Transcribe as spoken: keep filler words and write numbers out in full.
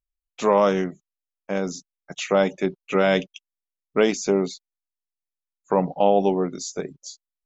drive has attracted drag racers from all over the state.